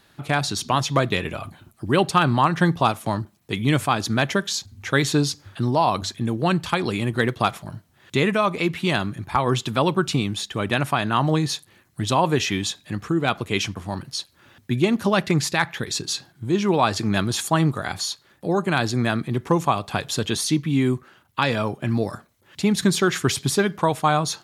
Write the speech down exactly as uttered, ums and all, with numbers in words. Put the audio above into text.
Podcast is sponsored by Datadog, a real-time monitoring platform that unifies metrics, traces, and logs into one tightly integrated platform. Datadog A P M empowers developer teams to identify anomalies, resolve issues, and improve application performance. Begin collecting stack traces, visualizing them as flame graphs, organizing them into profile types such as C P U, I O, and more. Teams can search for specific profiles,